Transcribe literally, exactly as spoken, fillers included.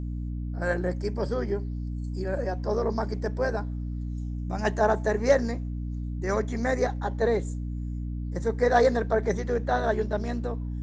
al equipo suyo y a todos los más que usted pueda. Van a estar hasta el viernes de ocho y media a tres. Eso queda ahí en el parquecito que está del ayuntamiento